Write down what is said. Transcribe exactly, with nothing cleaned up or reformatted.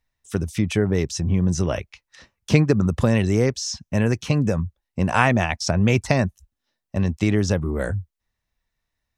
for the future of apes and humans alike. Kingdom of the Planet of the Apes. Enter the kingdom in IMAX on May tenth and in theaters everywhere.